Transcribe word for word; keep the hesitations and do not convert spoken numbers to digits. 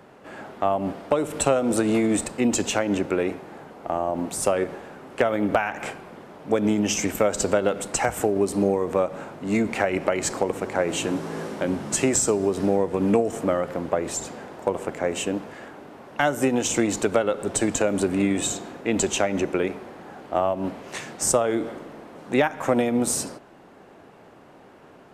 Um, both terms are used interchangeably. Um, so going back when the industry first developed, TEFL was more of a U K-based qualification and TESOL was more of a North American-based qualification. As the industry's developed, the two terms have used interchangeably. Um, so the acronyms